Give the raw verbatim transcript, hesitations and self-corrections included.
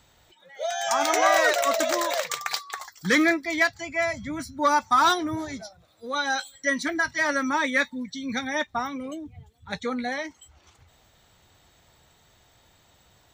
Ano otaku lengang ke yatte ke juice buah pang nu wa tension date ada ma ya kucing khang e pang nu achon le